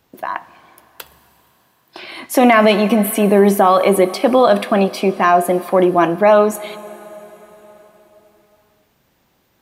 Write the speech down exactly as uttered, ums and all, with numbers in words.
that. So now that you can see the result is a Tibble of twenty-two thousand forty-one rows.